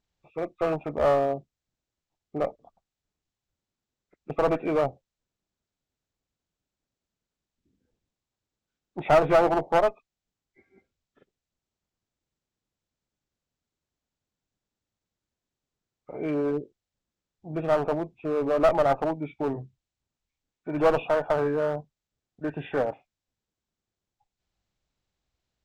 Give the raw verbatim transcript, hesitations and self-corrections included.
ستة تبقى لا، بطلبة ايه بقى؟ مش عارف يعني غلوب حمارك؟ إيه، بيت العنكبوت لا، لا، ما العنكبوت دي سكون. الإجابة الصحيحة هي بيت الشعر.